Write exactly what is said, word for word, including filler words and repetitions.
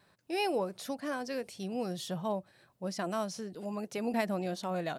因为我初看到这个题目的时候，我想到的是我们节目开头你有稍微聊